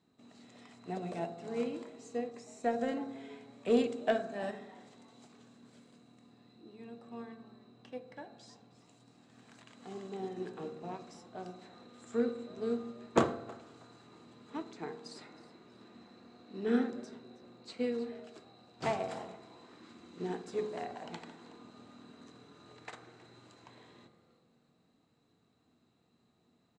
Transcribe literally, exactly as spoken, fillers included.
Then we got three, six, seven, eight of the unicorn Kit Cups, and then a box of Fruit Loop Pop-Tarts. Not too bad. Not too bad.